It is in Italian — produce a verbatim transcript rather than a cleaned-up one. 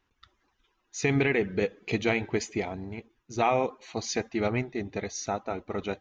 Sembrerebbe che già in questi anni Zhao fosse attivamente interessata al progetto